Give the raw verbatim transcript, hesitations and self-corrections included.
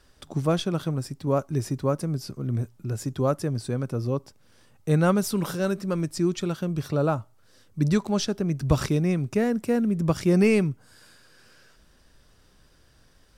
תגובה שלכם לסיטואציה, לסיטואציה, לסיטואציה המסוימת הזאת, אינה מסונכרנת עם המציאות שלכם בכללה. בדיוק כמו שאתם מתבחיינים. כן, כן, מתבחיינים.